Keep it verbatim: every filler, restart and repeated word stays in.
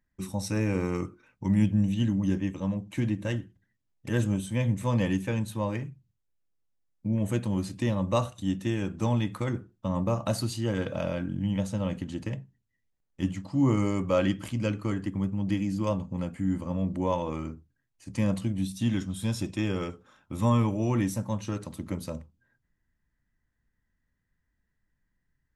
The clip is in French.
français euh, au milieu d'une ville où il y avait vraiment que des Thaïs. Et là, je me souviens qu'une fois, on est allé faire une soirée où en fait, on- c'était un bar qui était dans l'école, enfin, un bar associé à, à l'université dans laquelle j'étais. Et du coup, euh, bah, les prix de l'alcool étaient complètement dérisoires, donc on a pu vraiment boire. euh, c'était un truc du style, je me souviens, c'était euh, vingt euros les cinquante shots, un truc comme ça.